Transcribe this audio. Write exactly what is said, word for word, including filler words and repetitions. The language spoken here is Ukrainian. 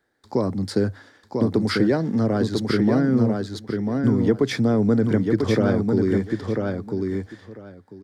Складно це. Ну, тому що я наразі ну, сприймаю, наразі сприймаю, ну, я починаю, у мене ну, прям підгорає, коли, підгорає, коли, підгорає, коли